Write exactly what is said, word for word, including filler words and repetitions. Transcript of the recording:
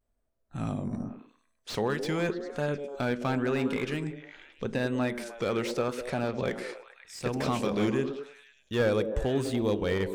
um, story to it that I find really engaging. But then like the other stuff kind of like so gets convoluted. Yeah, it like pulls you away